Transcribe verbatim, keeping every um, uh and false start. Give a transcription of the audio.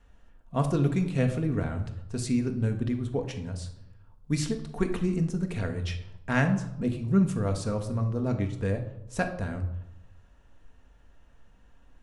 After looking carefully round to see that nobody was watching us, we slipped quickly into the carriage and, making room for ourselves among the luggage there, sat down.